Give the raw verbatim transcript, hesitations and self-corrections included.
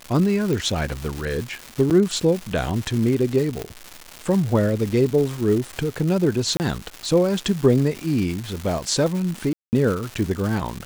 On the other side of the ridge, the roof sloped down to meet a gable, from where the gable's roof took another descent, so as to bring the eaves about seven feet nearer to the ground.